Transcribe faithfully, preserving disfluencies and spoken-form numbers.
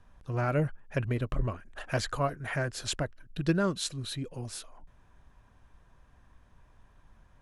The latter had made up her mind, as Carton had suspected, to denounce Lucy also.